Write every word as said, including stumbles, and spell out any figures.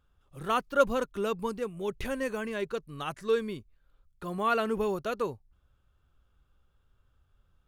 रात्रभर क्लबमध्ये मोठ्याने गाणी ऐकत नाचलोय मी. कमाल अनुभव होता तो.